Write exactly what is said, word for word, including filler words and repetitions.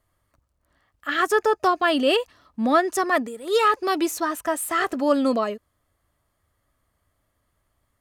आज त तपाईँले मञ्चमा धेरै आत्मविश्वासका साथ बोल्नुभयो।